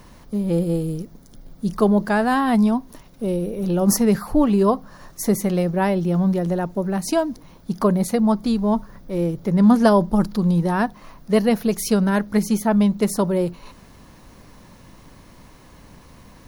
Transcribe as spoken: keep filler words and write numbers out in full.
Eh, y como cada año, eh, el once de julio se celebra el Día Mundial de la Población, y con ese motivo eh, tenemos la oportunidad de reflexionar precisamente sobre